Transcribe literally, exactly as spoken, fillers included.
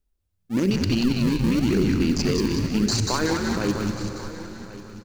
Many people make videos these days inspired by